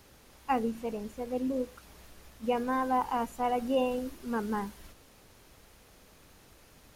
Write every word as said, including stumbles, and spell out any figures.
A diferencia de Luke, llamaba a Sarah Jane "mamá".